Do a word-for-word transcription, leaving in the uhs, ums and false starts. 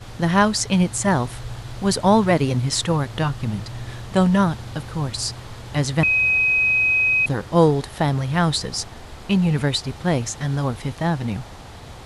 The house in itself was already an historic document, though not, of course, as other old family houses in University Place and Lower Fifth Avenue.